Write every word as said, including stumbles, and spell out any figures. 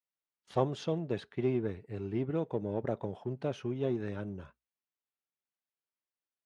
Thompson describe el libro como obra conjunta suya y de Anna.